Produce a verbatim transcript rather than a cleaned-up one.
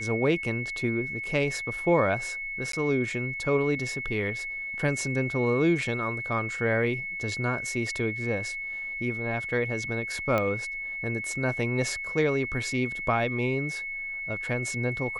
is awakened to the case before us, this illusion totally disappears. Transcendental illusion, on the contrary, does not cease to exist, even after it has been exposed, and its nothingness clearly perceived by means of transcendental